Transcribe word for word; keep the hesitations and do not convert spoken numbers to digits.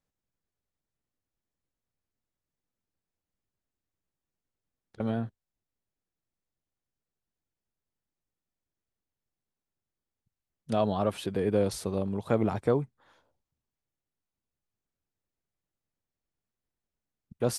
تمام. لا ما اعرفش ده ايه ده يا اسطى، ده ملوخيه بالعكاوي؟ يا